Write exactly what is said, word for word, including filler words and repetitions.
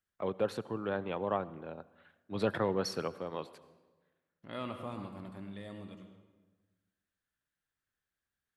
او الدرس كله يعني عباره عن مذاكره وبس، لو فاهم قصدي. ايوه انا فاهمك، انا كان ليا مدرس